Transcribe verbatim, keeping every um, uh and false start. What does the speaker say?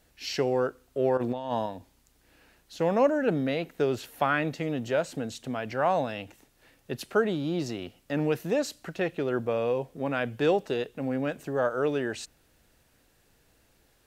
short, or long. So in order to make those fine-tune adjustments to my draw length, it's pretty easy. And with this particular bow, when I built it and we went through our earlier